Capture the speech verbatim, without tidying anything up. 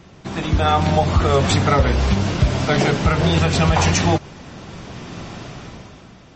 který nám mohl připravit. Takže první začneme čočkou.